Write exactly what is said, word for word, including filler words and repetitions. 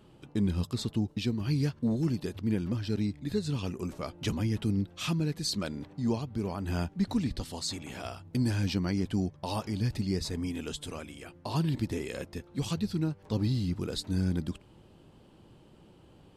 إنها قصة جمعية ولدت من المهجر لتزرع الألفة، جمعية حملت اسما يعبر عنها بكل تفاصيلها. إنها جمعية عائلات الياسمين الأسترالية. عن البدايات يحدثنا طبيب الأسنان الدكتور